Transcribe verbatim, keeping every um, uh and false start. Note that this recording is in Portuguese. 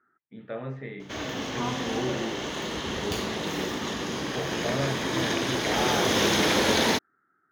Então, assim, ser um jogo um jogo importante, né, amigável